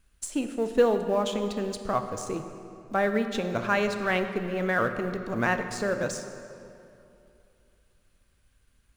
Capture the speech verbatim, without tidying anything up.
He fulfilled Washington's prophecy by reaching the highest rank in the American diplomatic service.